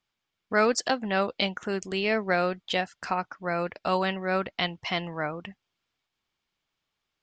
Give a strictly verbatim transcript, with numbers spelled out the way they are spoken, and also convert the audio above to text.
Roads of note include Leah Road, Jeffcock Road, Owen Road and Penn Road.